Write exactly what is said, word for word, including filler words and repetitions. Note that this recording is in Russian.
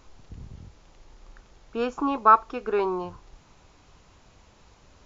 песни бабки гренни